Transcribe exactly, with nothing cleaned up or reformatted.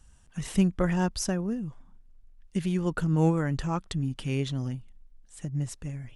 I think perhaps I will, if you will come over and talk to me occasionally, said Miss Barry.